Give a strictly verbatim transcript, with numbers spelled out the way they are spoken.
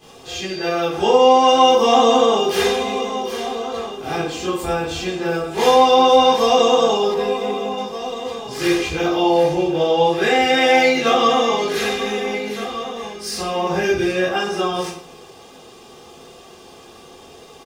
فرشیدم وادی عرش و فرشیدم وادی ذکر آه و با ویلادی صاحب اذان